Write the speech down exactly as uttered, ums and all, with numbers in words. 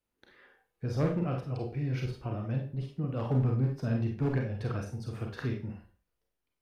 Wir sollten als Europäisches Parlament nicht nur darum bemüht sein, die Bürgerinteressen zu vertreten.